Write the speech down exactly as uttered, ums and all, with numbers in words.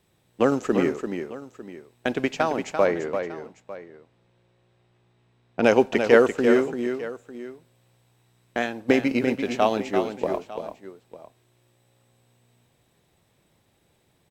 learn from learn you, from you, learn from you, and to be challenged, to be challenged by, you. By, you. by you. And I hope to, care, hope to for care, for you, care for you, and maybe and even maybe to challenge, even you, challenge, you, as well. you as well.